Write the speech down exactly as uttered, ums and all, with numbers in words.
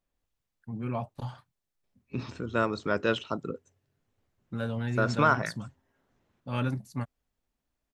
كانوا بيقولوا على الطه. لا ما سمعتهاش لحد دلوقتي. لا الأغنية بس دي جامدة أوي، لازم هسمعها يعني. تسمعها. اه لازم تسمعها.